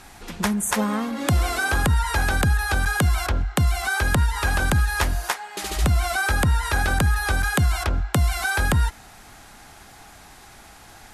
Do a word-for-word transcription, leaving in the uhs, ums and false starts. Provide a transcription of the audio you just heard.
Bonsoir.